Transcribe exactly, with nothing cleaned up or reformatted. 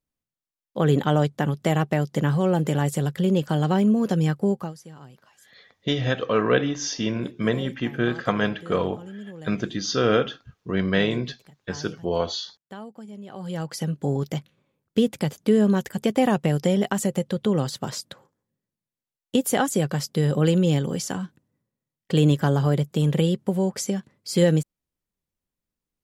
Olin aloittanut terapeuttina hollantilaisella klinikalla vain muutamia kuukausia aikaisemmin. He had already seen many people come and go, and the desert remained as it was. Taukojen ja ohjauksen puute, pitkät työmatkat ja terapeuteille asetettu tulosvastuu. Itse asiakastyö oli mieluisaa. Klinikalla hoidettiin riippuvuuksia, syömistä.